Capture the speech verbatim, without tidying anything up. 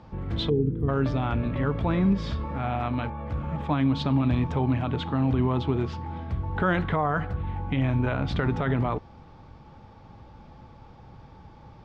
Sold cars on airplanes. Um, I'm flying with someone and he told me how disgruntled he was with his current car, and uh, started talking about